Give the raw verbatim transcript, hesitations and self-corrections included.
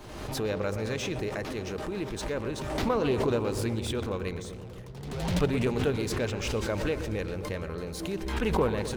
своеобразной защитой от тех же пыли, песка, брызг, мало ли куда вас занесет во время съемки. Подведем итоги и скажем, что комплект Merlin Cameralens Kit – прикольный аксессуар.